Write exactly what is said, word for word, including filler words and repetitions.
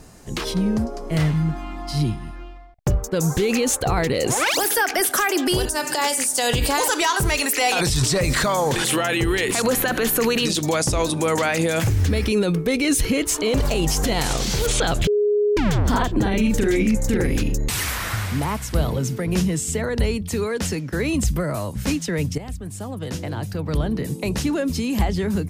Q M G. The biggest artists. What's up? It's Cardi B. What's up, guys? It's Doja Cat. What's up, y'all? It's Megan Thee Stallion. This is J. Cole. This is Roddy Ricch. Hey, what's up? It's Saweetie. This your boy Soulja Boy right here. Making the biggest hits in H-Town. What's up? Hot ninety-three point three. Maxwell is bringing his Serenade Tour to Greensboro, featuring Jasmine Sullivan and October London. And Q M G has your hook